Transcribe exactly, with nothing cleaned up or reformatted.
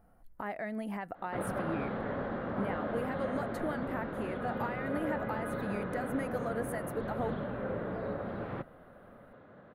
I only have eyes for you. Now, we have a lot to unpack here. The I only have eyes for you does make a lot of sense with the whole